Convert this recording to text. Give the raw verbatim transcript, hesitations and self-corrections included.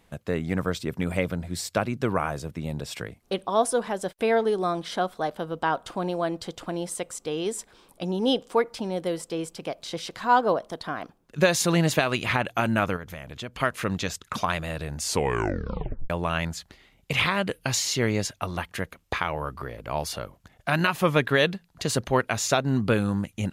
at the University of New Haven who studied the rise of the industry. It also has a fairly long shelf life of about twenty-one to twenty-six days, and you need fourteen of those days to get to Chicago at the time. The Salinas Valley had another advantage, apart from just climate and soil lines. It had a serious electric power grid also. Enough of a grid to support a sudden boom in